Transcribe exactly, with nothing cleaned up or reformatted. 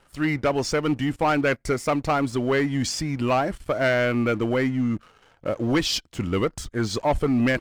three double seven. Do you find that uh, sometimes the way you see life and uh, the way you uh, wish to live it is often met